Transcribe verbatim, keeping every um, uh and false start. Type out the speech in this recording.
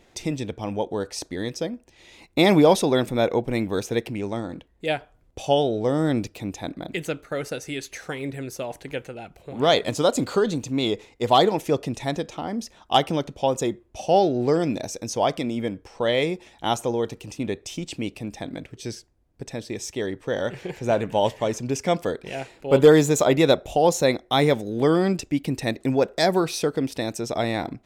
contingent upon what we're experiencing. And we also learn from that opening verse that it can be learned. Yeah. Paul learned contentment. It's a process. He has trained himself to get to that point. Right. And so that's encouraging to me. If I don't feel content at times, I can look to Paul and say, Paul learned this. And so I can even pray, ask the Lord to continue to teach me contentment, which is potentially a scary prayer because that involves probably some discomfort. Yeah. Bold. But there is this idea that Paul's saying, I have learned to be content in whatever circumstances I am.